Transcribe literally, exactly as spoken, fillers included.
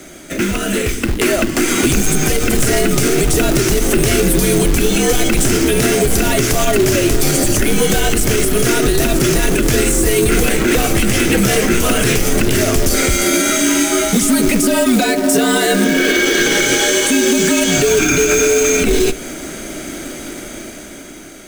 Yeah, we used to play pretend, each other different names. We would build a rocket ship and then we'd fly far away. Used to dream of outer space, but now they're laughing at the face, saying, wake up, you need to make money. Yeah, wish we could turn back time to the good old days.